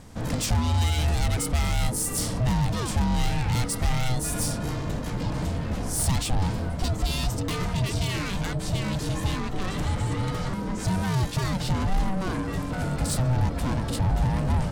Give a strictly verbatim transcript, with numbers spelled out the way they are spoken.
Controlling inexperienced. No, controlling inexperienced. Sexual. Confused and sharing. I'm sharing she's there with me. Similar connection, I don't know. Similar connection, I don't know.